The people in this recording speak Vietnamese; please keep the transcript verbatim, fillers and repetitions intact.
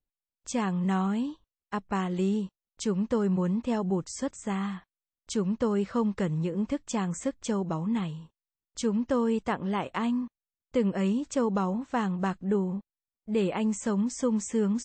Chàng nói, Apali, chúng tôi muốn theo Bụt xuất gia. Chúng tôi không cần những thức trang sức châu báu này. Chúng tôi tặng lại anh từng ấy châu báu vàng bạc đủ để anh sống sung sướng